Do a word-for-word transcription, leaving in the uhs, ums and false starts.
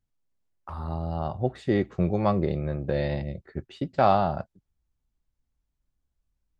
아, 혹시 궁금한 게 있는데, 그 피자,